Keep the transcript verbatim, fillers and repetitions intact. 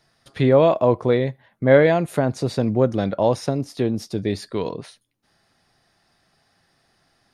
Peoa Oakley, Marion, Francis, and Woodland all send students to these schools.